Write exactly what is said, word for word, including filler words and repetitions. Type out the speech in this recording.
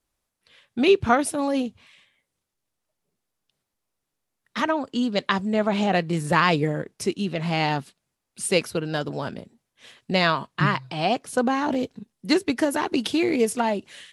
Me personally, I don't even, I've never had a desire to even have sex with another woman. Now, I ask about it just because I be curious, like,